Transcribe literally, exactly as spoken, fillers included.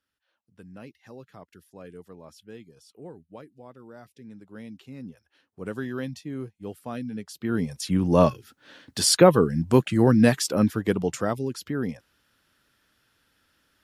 the night helicopter flight over Las Vegas, or whitewater rafting in the Grand Canyon. Whatever you're into, you'll find an experience you love. Discover and book your next unforgettable travel experience.